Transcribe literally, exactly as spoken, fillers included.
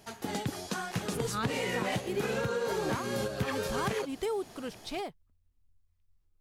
સ્થાનિક કામગીરી અને ભારે રીતે ઉત્કૃષ્ટ છે.